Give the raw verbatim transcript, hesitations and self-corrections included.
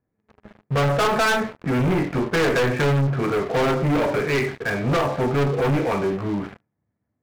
But sometimes you need to pay attention to the quality of the eggs and not focus only on the goose.